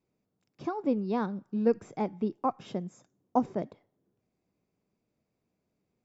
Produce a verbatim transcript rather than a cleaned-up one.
Calvin Yang looks at the options offered